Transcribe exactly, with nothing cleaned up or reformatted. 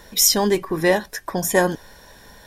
L'inscription découverte concerne